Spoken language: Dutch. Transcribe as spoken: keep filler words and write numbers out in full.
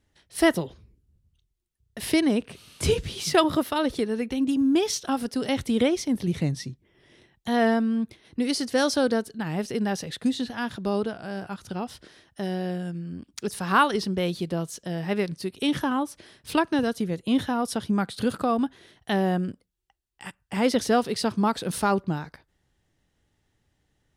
Vettel. Vind ik typisch zo'n gevalletje dat ik denk, die mist af en toe echt die race-intelligentie. Um, nu is het wel zo dat, nou, hij heeft inderdaad zijn excuses aangeboden uh, achteraf. Um, het verhaal is een beetje dat uh, hij werd natuurlijk ingehaald. Vlak nadat hij werd ingehaald zag hij Max terugkomen. Um, hij zegt zelf, ik zag Max een fout maken.